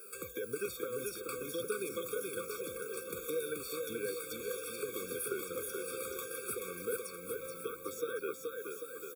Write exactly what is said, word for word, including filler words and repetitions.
Der Mittelfeld ist ein Unternehmen. Ehrlich, direkt, direkt, ohne Filter, Filter. Von und mit, Dark Beside.